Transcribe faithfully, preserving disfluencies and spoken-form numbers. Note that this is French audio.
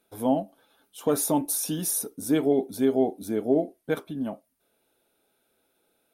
Vent, soixante-six, zéro zéro zéro Perpignan